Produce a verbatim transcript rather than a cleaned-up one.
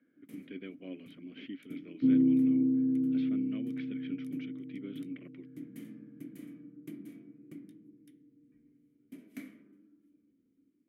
que conté deu boles amb les xifres del zero al nou, es fan nou extraccions consecutives amb reposició.